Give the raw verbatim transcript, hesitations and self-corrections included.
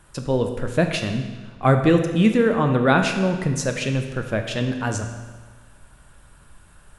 principle of perfection are built either on the rational conception of perfection as a